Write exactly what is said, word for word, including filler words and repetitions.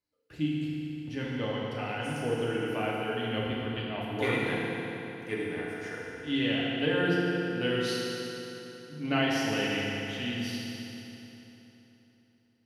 peak gym going time, four thirty to five thirty, you know, people are getting off work. Getting there. Getting there for sure. Yeah, there's there's nice lady. She's